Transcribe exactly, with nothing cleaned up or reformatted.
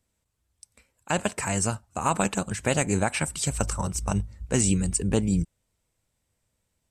Albert Kaiser war Arbeiter und später gewerkschaftlicher Vertrauensmann bei Siemens in Berlin.